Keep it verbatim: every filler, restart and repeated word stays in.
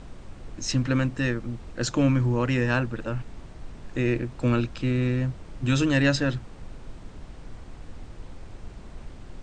simplemente es como mi jugador ideal, ¿verdad? Eh, con el que yo soñaría ser.